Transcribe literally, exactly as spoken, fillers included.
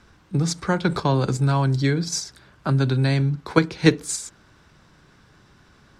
This protocol is now in use under the name Quick Hits.